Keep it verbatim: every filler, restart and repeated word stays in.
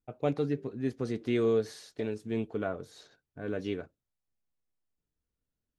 ¿A cuántos dispo- dispositivos tienes vinculados a la Giga?